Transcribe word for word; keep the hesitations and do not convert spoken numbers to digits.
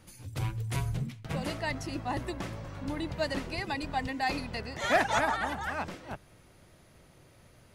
தொலைக்காட்சியை பார்த்து முடிப்பதற்கே மணி பன்னெண்டு ஆகிவிட்டது.